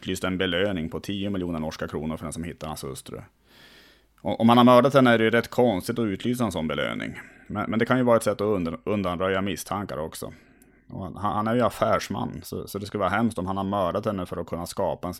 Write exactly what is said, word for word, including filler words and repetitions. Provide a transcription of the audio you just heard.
utlyste en belöning på tio miljoner norska kronor för den som hittar hans hustru. Och om man har mördat henne är det ju rätt konstigt att utlysa en sån belöning. Men, men det kan ju vara ett sätt att undan, undanröja misstankar också. Och han, han är ju affärsman, så, så det skulle vara hemskt om han har mördat henne för att kunna skapa en